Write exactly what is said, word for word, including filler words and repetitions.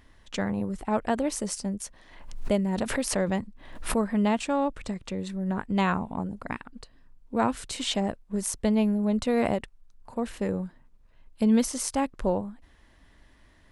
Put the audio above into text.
journey without other assistance than that of her servant, for her natural protectors were not now on the ground. Ralph Touchet was spending the winter at Corfu, and Missus Stackpole